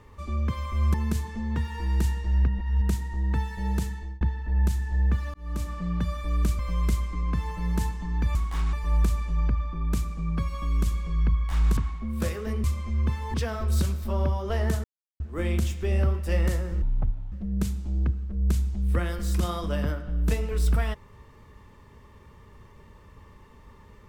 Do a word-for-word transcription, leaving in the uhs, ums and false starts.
Failing, jumps and falling, rage building, friends lolling, fingers cramped.